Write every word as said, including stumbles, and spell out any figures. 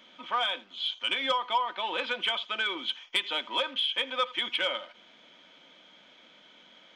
Friends, the New York Oracle isn't just the news, it's a glimpse into the future.